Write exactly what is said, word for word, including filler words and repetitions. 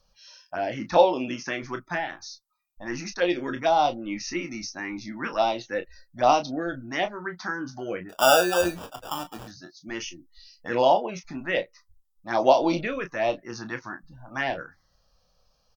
Uh, he told them these things would pass. And as you study the Word of God and you see these things, you realize that God's Word never returns void. It always accomplishes its mission. It'll always convict. Now, what we do with that is a different matter.